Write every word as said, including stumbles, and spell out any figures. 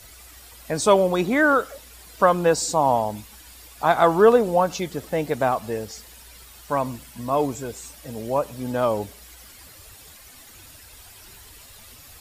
And so when we hear from this psalm, I, I really want you to think about this from Moses and what you know.